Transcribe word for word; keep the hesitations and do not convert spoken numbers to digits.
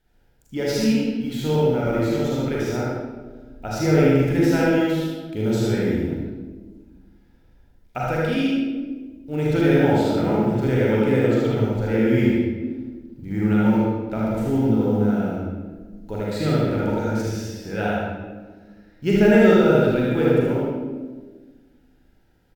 Y así hizo una aparición sorpresa, hacía veintitrés años que no se veía. Hasta aquí una historia hermosa, ¿no? Una historia que a cualquiera de nosotros nos gustaría vivir. Vivir un amor tan profundo, una conexión que tan pocas veces se da. Y esta anécdota del reencuentro